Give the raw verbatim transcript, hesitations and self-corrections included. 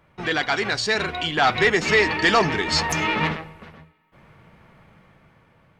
De la cadena SER y la B B C de Londres.